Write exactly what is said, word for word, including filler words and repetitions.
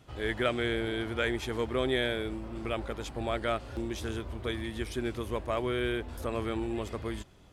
Gramy, wydaje mi się, w obronie, bramka też pomaga. Myślę, że tutaj dziewczyny to złapały, stanowią, można powiedzieć,